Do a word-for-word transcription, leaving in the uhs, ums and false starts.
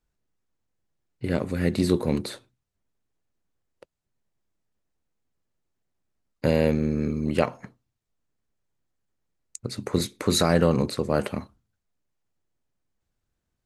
Ja, woher die so kommt. Ähm, ja, also Pos Poseidon und so weiter.